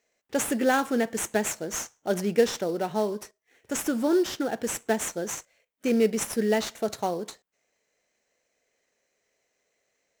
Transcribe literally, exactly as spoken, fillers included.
dass der Glaube an etwas Besseres, als wie gestern oder heute, dass der Wunsch nur etwas Besseres, dem mir bis zuletzt vertraut,